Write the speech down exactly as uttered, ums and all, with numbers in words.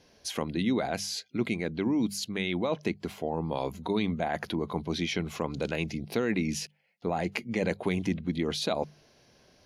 From the U S, looking at the roots may well take the form of going back to a composition from the nineteen thirties, like Get Acquainted with Yourself.